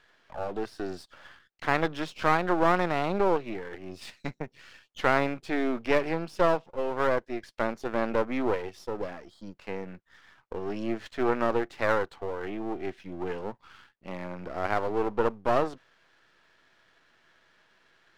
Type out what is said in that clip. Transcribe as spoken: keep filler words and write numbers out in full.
Aldis is kind of just trying to run an angle here. He's trying to get himself over at the expense of N W A so that he can leave to another territory, if you will, and uh, have a little bit of buzz.